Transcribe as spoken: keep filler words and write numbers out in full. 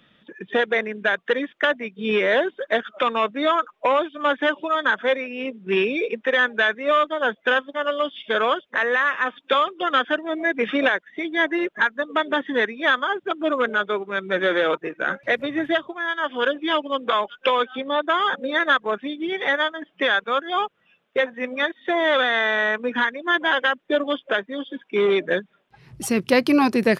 σε πενήντα τρεις κατοικίες, εκ των οποίων όσοι μας έχουν αναφέρει ήδη, οι τριάντα δύο καταστράφηκαν ολοσχερός, αλλά αυτόν τον αναφέρουμε με επιφύλαξη, γιατί αν δεν πάνε τα συνεργεία μας, δεν μπορούμε να το πούμε με βεβαιότητα. Επίσης έχουμε αναφορές για ογδόντα οκτώ οχήματα, μία αποθήκη, έναν εστιατόριο και ζημιές σε ε, μηχανήματα κάποιου εργοστασίου στις Κυρίτες. Σε ποια κοινότητα